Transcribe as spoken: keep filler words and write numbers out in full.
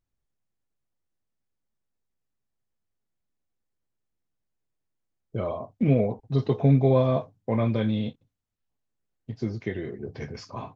いや、もうずっと今後はオランダに居続ける予定ですか？